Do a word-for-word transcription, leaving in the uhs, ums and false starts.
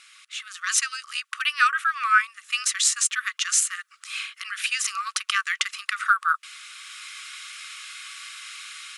She was resolutely putting out of her mind the things her sister had just said, and refusing altogether to think of Herbert.